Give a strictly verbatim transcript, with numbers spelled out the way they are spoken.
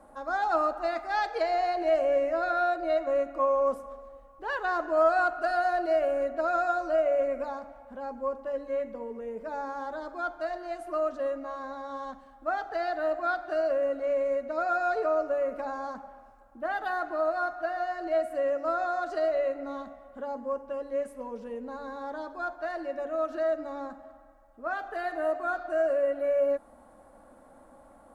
Ходили они выкус, да работали долго, работали долго, работали сложно, вот и работали долго, да работали сложно, работали сложно, работали дружно, вот и работали.